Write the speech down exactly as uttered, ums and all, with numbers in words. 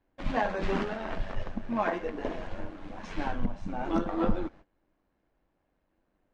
Nerede diyorlar? Muayede de. Aslan, aslan.